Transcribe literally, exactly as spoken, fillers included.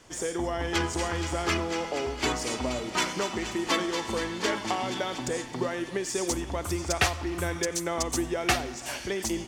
Said wise, wise, I know how to survive. No big people, your friend, them all that take bribe. Me say what if things are happening and them not realize. Plain in